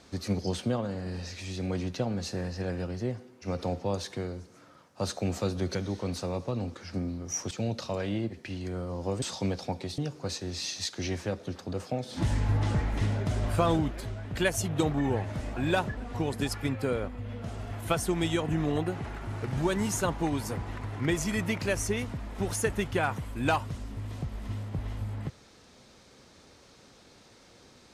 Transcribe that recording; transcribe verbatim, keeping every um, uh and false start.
C'est une grosse merde, excusez-moi du terme, mais c'est la vérité. Je m'attends pas à ce que, à ce qu'on me fasse de cadeaux quand ça va pas, donc je me faut travailler et puis euh, revenir, se remettre en question. C'est ce que j'ai fait après le Tour de France. Fin août, classique d'Hambourg, la course des sprinteurs. Face aux meilleurs du monde, Bouhanni s'impose, mais il est déclassé pour cet écart, là.